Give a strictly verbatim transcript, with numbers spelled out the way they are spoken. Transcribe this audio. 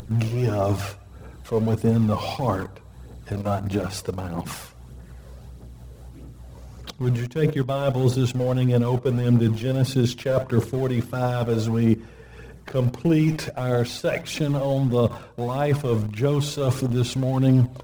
give from within the heart and not just the mouth. Would you take your Bibles this morning and open them to Genesis chapter forty-five as we complete our section on the life of Joseph this morning.